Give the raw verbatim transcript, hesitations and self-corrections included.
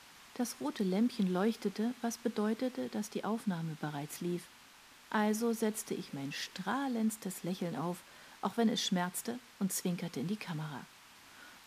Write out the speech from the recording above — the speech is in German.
Das rote Lämpchen leuchtete, was bedeutete, dass die Aufnahme bereits lief. Also setzte ich mein strahlendstes Lächeln auf, auch wenn es schmerzte, und zwinkerte in die Kamera.